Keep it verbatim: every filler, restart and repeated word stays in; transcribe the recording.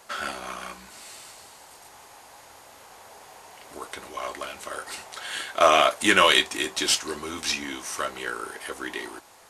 um, work in a wildland fire. Uh, you know, it, it just removes you from your everyday routine.